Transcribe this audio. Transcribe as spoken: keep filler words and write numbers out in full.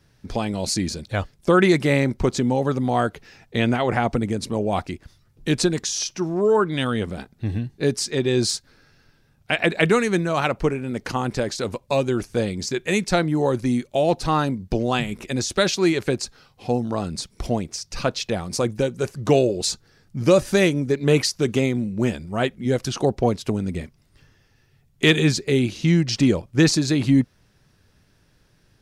playing all season. Yeah. thirty a game puts him over the mark, and that would happen against Milwaukee. It's an extraordinary event. Mm-hmm. It's it is. I, I don't even know how to put it in the context of other things. That anytime you are the all-time blank, and especially if it's home runs, points, touchdowns, like the the goals, the thing that makes the game win. Right? You have to score points to win the game. It is a huge deal. This is a huge.